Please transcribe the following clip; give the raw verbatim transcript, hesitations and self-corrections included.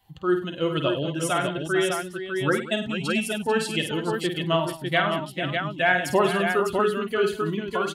improvement over the old design of the Prius. Great M P Gs, of course, you get over fifty miles per gallon. You can't beat that. As far as room for improvement goes, for me personally,